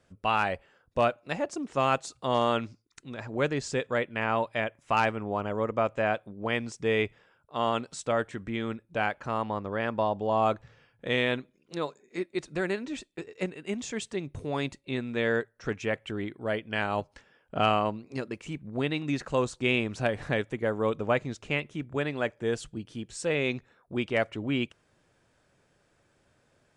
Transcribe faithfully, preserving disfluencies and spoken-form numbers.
buy. But I had some thoughts on where they sit right now at five and one. I wrote about that Wednesday on Star Tribune dot com on the Ramball blog, and you know it, it's they're an, inter- an interesting point in their trajectory right now. Um, you know they keep winning these close games. I, I think I wrote the Vikings can't keep winning like this. We keep saying week after week.